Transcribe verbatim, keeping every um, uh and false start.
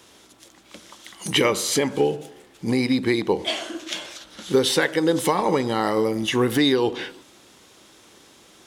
Just simple, needy people. The second and following islands reveal